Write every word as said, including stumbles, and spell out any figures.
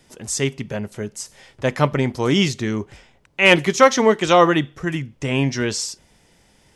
and safety benefits that company employees do. And construction work is already pretty dangerous